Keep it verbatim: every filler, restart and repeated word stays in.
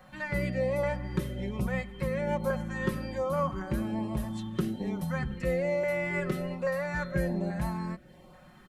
Lady, you make everything go right every day and every night.